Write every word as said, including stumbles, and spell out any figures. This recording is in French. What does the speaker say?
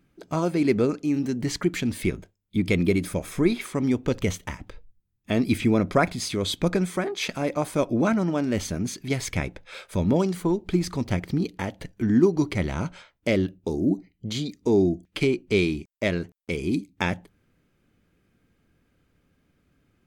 are available in the description field. You can get it for free from your podcast app. And if you want to practice your spoken French, I offer one-on-one lessons via Skype. For more info, please contact me at logokala, L O G O K A L A, at